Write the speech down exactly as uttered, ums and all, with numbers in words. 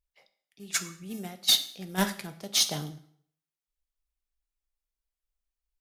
Il joue huit matchs et marque un touchdown.